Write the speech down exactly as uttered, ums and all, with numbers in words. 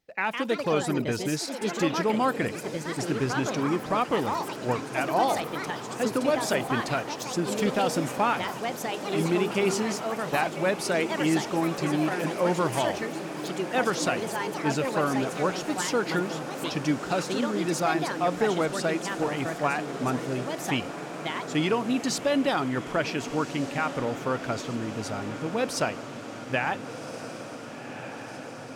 After they close on the business, is digital marketing. Is the business doing it properly or at all? Has the website been touched since two thousand five? In many cases, that website is going to need an overhaul. Eversight is a firm that works with searchers to do custom redesigns of their websites for a flat monthly fee. So you don't need to spend down your precious working capital for a custom redesign of the website. That